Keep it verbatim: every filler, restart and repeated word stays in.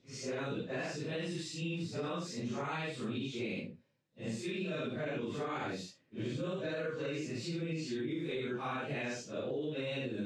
Now the best defensive schemes, dunks, and tries from each game. And speaking of incredible tries, there's no better place to tune into your new favorite podcast, The Old Man and the